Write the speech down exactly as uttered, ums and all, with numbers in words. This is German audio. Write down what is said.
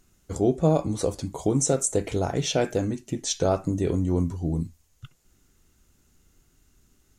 Europa muss auf dem Grundsatz der Gleichheit der Mitgliedstaaten der Union beruhen.